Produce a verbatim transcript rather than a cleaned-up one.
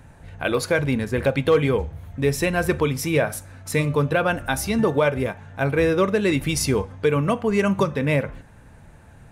A los jardines del Capitolio, decenas de policías se encontraban haciendo guardia alrededor del edificio, pero no pudieron contener